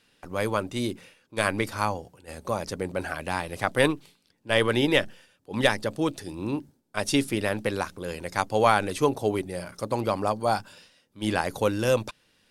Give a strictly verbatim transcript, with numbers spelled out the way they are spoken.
ไว้วันที่งานไม่เข้านะก็อาจจะเป็นปัญหาได้นะครับเพราะฉะนั้นในวันนี้เนี่ยผมอยากจะพูดถึงอาชีพฟรีแลนซ์เป็นหลักเลยนะครับเพราะว่าในช่วงโควิดเนี่ยก็ต้องยอมรับว่ามีหลายคนเริ่ม